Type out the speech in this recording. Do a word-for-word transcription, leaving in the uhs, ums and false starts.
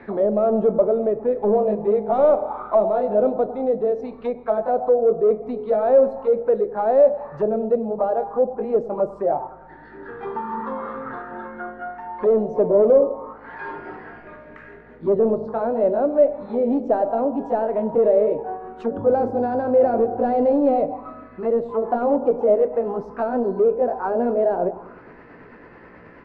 मेहमान जो बगल में थे उन्होंने देखा और हमारी धर्मपत्नी ने जैसी केक काटा तो वो देखती क्या है, उस केक पे लिखा है जन्मदिन मुबारक हो प्रिय समस्या। प्रेम से बोलो। ये जो मुस्कान है ना, मैं ये ही चाहता हूँ कि चार घंटे रहे। चुटकुला सुनाना मेरा अभिप्राय नहीं है, मेरे श्रोताओं के चेहरे पे मुस्कान लेकर आना मेरा